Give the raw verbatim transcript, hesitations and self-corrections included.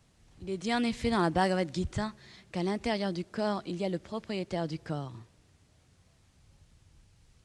Il est dit en effet dans la Bhagavad Gita qu'à l'intérieur du corps, il y a le propriétaire du corps.